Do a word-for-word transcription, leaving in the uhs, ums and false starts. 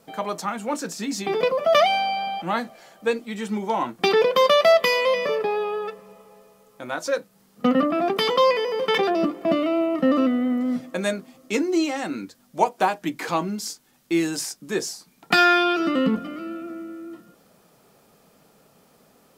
a couple of times. Once it's easy, right, then you just move on. And that's it. And then, in the end, what that becomes is this.